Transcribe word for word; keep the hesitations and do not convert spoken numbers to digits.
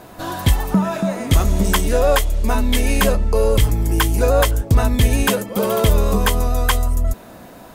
Mami, oh, mami, oh, oh, mami, oh, mami, oh, oh.